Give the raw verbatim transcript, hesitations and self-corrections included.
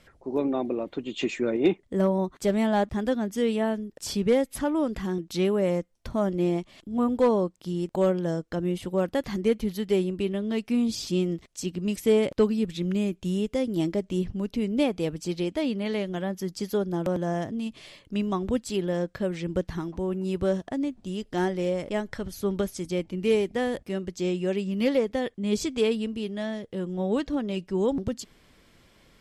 그거 남불라 토지 치슈야이 로 자면라 단단한 주연 집에 차론탕 제외 토네 원고기 걸러 가미슈거다 단대 뒤주대 인비는 의균신 지금 믹세 독입림네 디다 년가디 무투네 대버지레다 이내래 ngaranzu 지조 나로라 니 민망부지了커림부 당부 니버 아니 디간래 양컵솜버 시제 딘데다 겸부제 요리 이내래다 내시대 인비는 오토네 교